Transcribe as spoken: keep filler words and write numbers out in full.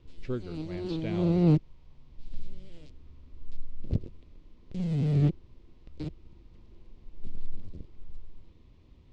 Trigger glanced down.